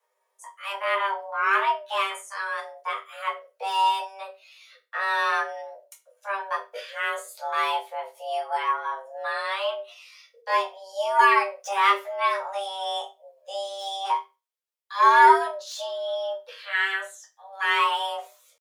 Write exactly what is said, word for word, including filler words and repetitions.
So I've had a lot of guests on that have been um, from a past life, if you will, of mine. But you are definitely the O G past life